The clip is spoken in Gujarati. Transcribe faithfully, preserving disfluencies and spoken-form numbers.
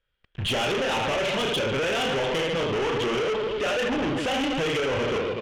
જ્યારે મેં આકાશમાં ચંદ્રયાન રોકેટનો દોર જોયો ત્યારે હું ઉત્સાહિત થઈ ગયો હતો.